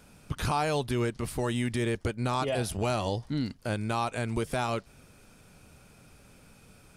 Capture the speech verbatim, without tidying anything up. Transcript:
Kyle do it before you did it, but not yeah. as well, mm. and not and without